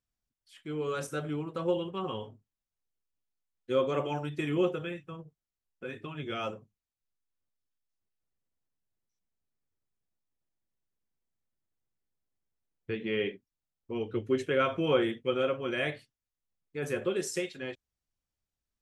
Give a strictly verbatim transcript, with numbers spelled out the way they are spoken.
Acho que o S W U não tá rolando mais, não. Eu agora moro no interior também, então tá nem tão ligado. Peguei. O que eu pude pegar, pô, e quando eu era moleque, quer dizer, adolescente, né?